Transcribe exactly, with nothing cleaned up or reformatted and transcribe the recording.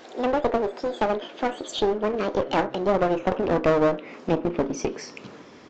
Number of is three seven four six three one nine eight L and date of birth is fourteen October nineteen forty-six.